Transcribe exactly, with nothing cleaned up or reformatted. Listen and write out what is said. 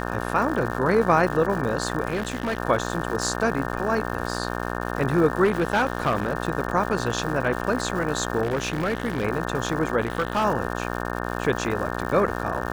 I found a grave-eyed little miss who answered my questions with studied politeness, and who agreed without comment to the proposition that I place her in a school where she might remain until she was ready for college, should she elect to go to college.